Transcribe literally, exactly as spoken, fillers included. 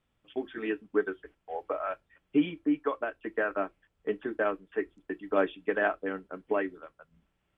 unfortunately isn't with us anymore. But uh, he he got that together in two thousand six and said, you guys should get out there and, and play with them. And